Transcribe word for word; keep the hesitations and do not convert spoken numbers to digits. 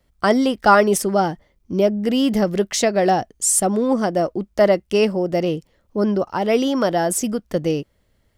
ಅಲ್ಲಿ ಕಾಣಿಸುವ ನ್ಯಗ್ರೀಧ ವೃಕ್ಷಗಳ ಸಮೂಹದ ಉತ್ತರಕ್ಕೇ ಹೋದರೆ ಒಂದು ಅರಳೀಮರ ಸಿಗುತ್ತದೆ.